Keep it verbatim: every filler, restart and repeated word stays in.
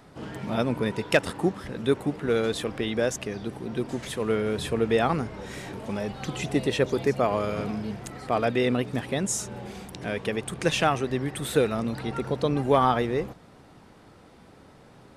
Voilà, donc on était quatre couples, deux couples sur le Pays Basque, deux, deux couples sur le, sur le Béarn. On a tout de suite été chapeautés par, euh, par l'abbé Émeric Merkens, euh, qui avait toute la charge au début tout seul, hein, donc il était content de nous voir arriver.